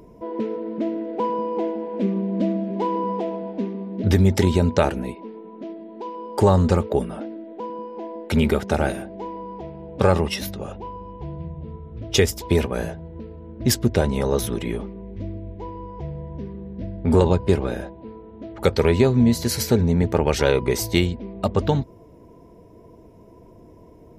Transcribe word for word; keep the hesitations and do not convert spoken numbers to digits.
Дмитрий Янтарный. Клан дракона. Книга вторая. Пророчество. Часть первая. Испытание лазурью. Глава первая, в которой я вместе с остальными провожаю гостей, а потом